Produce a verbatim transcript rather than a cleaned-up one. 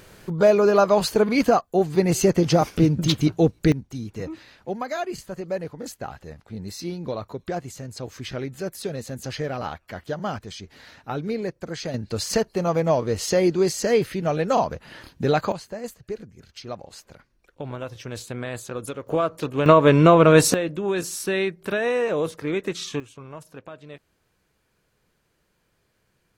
più bello della vostra vita, o ve ne siete già pentiti o pentite, o magari state bene come state, quindi single, accoppiati, senza ufficializzazione, senza cera l'H. Chiamateci al milletrecento sette nove nove sei due sei fino alle nove della costa est per dirci la vostra. O mandateci un sms allo zero quattro due nove nove nove sei due sei tre o scriveteci sulle nostre pagine